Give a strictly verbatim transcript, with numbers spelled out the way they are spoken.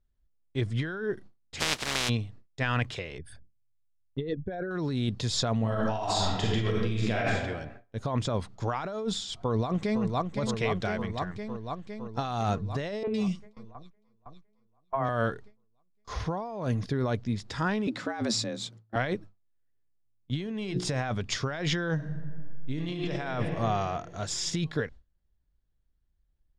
if you're taking me down a cave, it better lead to somewhere awesome to do what these guys are doing. They call themselves grottos, spelunking. spelunking What's cave diving term? Uh, they are crawling through like these tiny crevices, right? You need to have a treasure. You need to have uh, a secret.